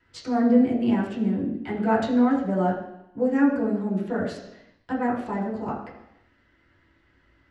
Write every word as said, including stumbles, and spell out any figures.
to London in the afternoon and got to North Villa without going home first, about five o'clock.